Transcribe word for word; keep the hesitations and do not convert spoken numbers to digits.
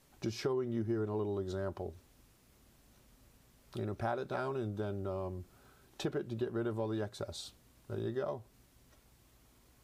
Just showing you here in a little example. You know, pat it down and then um, tip it to get rid of all the excess. There you go.